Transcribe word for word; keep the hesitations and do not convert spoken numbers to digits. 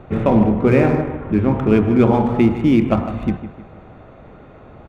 Une forme de colère de gens qui auraient voulu rentrer ici et participer.